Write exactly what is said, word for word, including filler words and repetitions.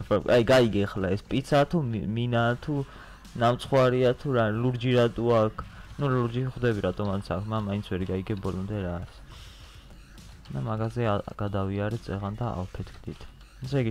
აი გაიგე ახლა ეს პიცაა თუ მინაა თუ ნამცხვარია თუ რა ლურჯი რატო აქვს ნუ ლურჯი ხვდები რატომ არც აქვს მაინც ვერ გაიგებოლნდე რა და მაგაზე გადავიარე წეღან და ავფეთქდით ესე იგი